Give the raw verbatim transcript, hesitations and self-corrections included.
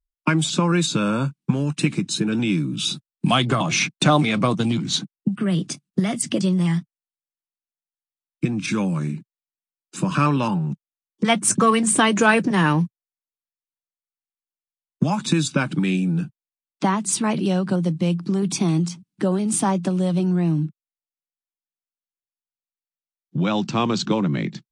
I'm sorry, sir, more tickets in a news. My gosh, tell me about the news. Great, let's get in there. Enjoy. For how long? Let's go inside right now. What does that mean? That's right, Yoko, the big blue tent. Go inside the living room. Well, Thomas Gotamate,